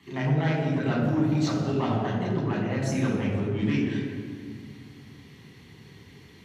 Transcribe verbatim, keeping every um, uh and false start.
Ngày hôm nay thì thật là vui khi Trọng Tương Bằng lại tiếp tục là em xê đồng hành với quý vị.